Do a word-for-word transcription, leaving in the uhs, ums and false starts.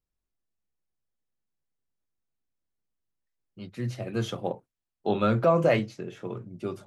你之前的时候，我们刚在一起的时候，你就从